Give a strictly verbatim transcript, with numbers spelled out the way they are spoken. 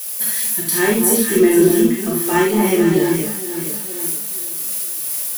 verteilt sich die Melodie auf beide Hände.